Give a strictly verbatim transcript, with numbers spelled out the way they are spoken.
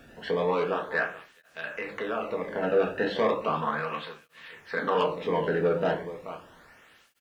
sulla voi lähteä, ehkä välttämättä kannata lähteä sorttaamaan, jolloin se, se nolla peli voi päättää.